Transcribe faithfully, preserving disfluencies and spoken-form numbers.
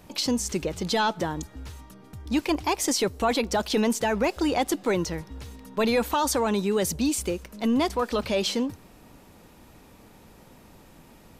actions to get the job done. You can access your project documents directly at the printer. Whether your files are on a U S B stick, a network location,